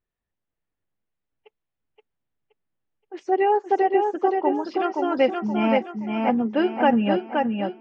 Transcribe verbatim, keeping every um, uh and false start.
それはそれですごく面白そうですね。あの文化によって